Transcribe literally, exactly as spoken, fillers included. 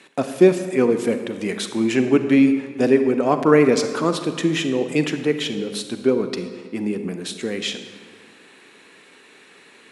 A fifth ill effect of the exclusion would be that it would operate as a constitutional interdiction of stability in the administration.